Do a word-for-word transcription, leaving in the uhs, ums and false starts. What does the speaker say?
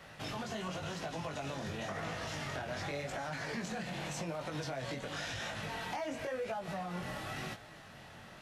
¿Cómo estáis vosotros? Se está comportando muy bien. La verdad es que está siendo bastante suavecito. Este es mi campeón.